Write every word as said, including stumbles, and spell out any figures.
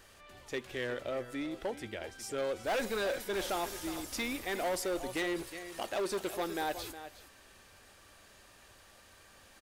take care of the Poltegeist. So that is going to finish off the T and also the game. Thought that was just a fun match.